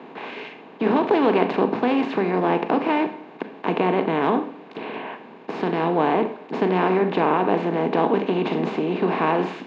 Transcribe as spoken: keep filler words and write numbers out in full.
You hopefully will get to a place where you're like, okay, I get it now. So now what? So now your job as an adult with agency who has